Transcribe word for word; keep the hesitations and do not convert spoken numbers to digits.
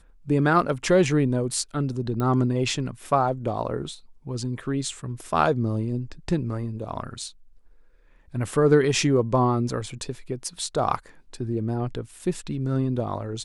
The amount of Treasury notes under the denomination of five dollars was increased from five million dollars to ten million dollars, and a further issue of bonds or certificates of stock to the amount of fifty million dollars